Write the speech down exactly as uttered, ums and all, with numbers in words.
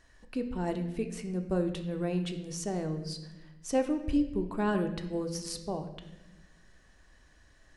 Occupied in fixing the boat and arranging the sails, several people crowded towards the spot.